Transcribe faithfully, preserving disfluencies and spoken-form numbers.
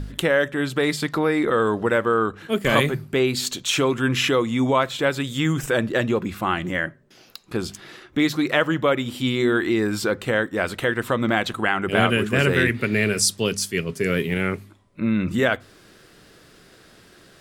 characters, basically, or whatever okay. puppet-based children's show you watched as a youth, and, and you'll be fine here. Because basically everybody here is a character, yeah, is a character from the Magic Roundabout. Yeah, it had a very Banana Splits feel to it, you know? Mm, yeah.